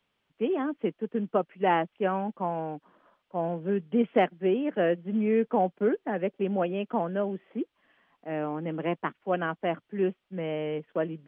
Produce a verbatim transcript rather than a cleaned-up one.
Hein, c'est toute une population qu'on, qu'on veut desservir euh, du mieux qu'on peut avec les moyens qu'on a aussi. Euh, on aimerait parfois en faire plus, mais soit les